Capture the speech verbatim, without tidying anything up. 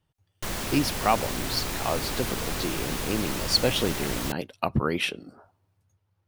These problems cause difficulty in aiming, especially during night operation.